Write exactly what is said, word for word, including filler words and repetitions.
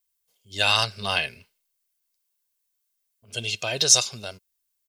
Ja, nein. Und wenn ich beide Sachen dann